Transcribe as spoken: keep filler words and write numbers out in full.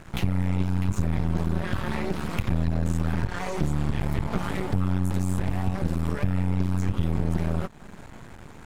Everybody wants to celebrate.